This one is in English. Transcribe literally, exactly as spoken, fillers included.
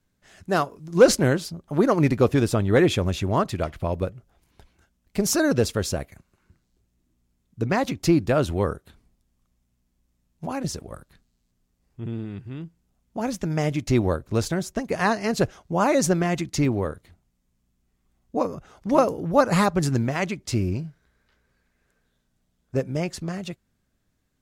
Now, listeners, we don't need to go through this on your radio show unless you want to, Doctor Paul, but consider this for a second. The magic tea does work. Why does it work? Mm-hmm. Why does the magic tea work? Listeners, think, answer. Why does the magic tea work? What what what happens in the magic tea that makes magic?